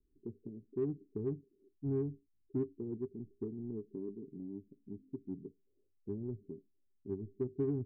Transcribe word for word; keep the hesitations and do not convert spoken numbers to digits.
constatação no que pode acontecer no mercado nesse período. Então, olha só, eu vou ter